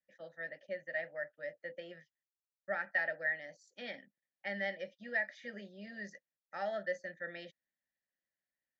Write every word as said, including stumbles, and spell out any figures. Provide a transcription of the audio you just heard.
grateful for the kids that I've worked with that they've brought that awareness in. And then if you actually use all of this information